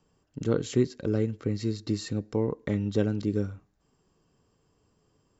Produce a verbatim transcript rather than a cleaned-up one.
George Street Alliance Francaise de Singapour and Jalan Tiga